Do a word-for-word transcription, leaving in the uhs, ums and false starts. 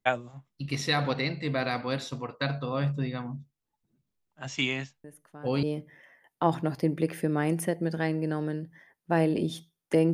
Claro, y que sea potente para poder soportar todo esto, digamos. así es. Das Hoy quasi auch noch den Blick für Mindset mit reingenommen, weil ich denke